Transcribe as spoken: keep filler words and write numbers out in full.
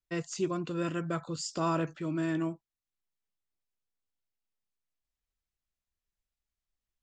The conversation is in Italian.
prezzi, quanto verrebbe a costare più o meno?